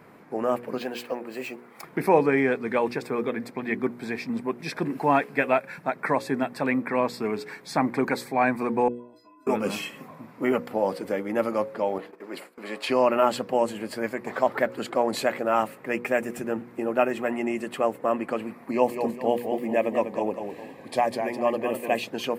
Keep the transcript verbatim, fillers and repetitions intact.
Munaf put us in a strong position. Before the uh, the goal, Chesterfield got into plenty of good positions, but just couldn't quite get that, that cross in, that telling cross. There was Sam Klukas flying for the ball. Rubbish. We were poor today. We never got going. It was it was a chore, and our supporters were terrific. The Kop kept us going second half. Great credit to them. You know, that is when you need a twelfth man, because we, we often puff, but we never got going. We tried to bring on a bit of freshness up.